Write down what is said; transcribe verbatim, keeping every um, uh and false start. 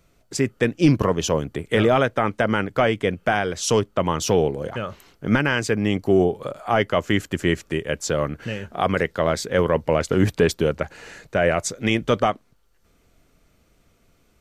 sitten improvisointi, eli Joo. aletaan tämän kaiken päälle soittamaan sooloja. Joo. Mä näen sen niin kuin aika viisikymmentä viisikymmentä, että se on niin. amerikkalais-eurooppalaista yhteistyötä, tämä jats. Niin tota,